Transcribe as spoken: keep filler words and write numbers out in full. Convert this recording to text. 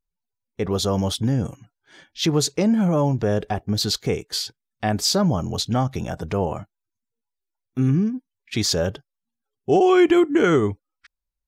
It was almost noon. She was in her own bed at Missus Cake's, and someone was knocking at the door. "Hmm?" she said. "I don't know.